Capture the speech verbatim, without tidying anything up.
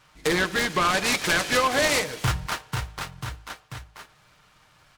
Everybody clap your hands.